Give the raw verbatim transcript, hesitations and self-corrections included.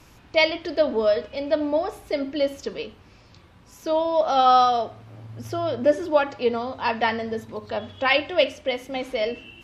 tell it to the world in the most simplest way. So uh, so this is what, you know, I've done in this book. I've tried to express myself